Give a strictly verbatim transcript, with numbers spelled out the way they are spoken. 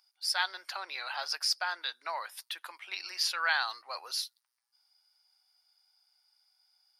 San Antonio has expanded north to completely surround what was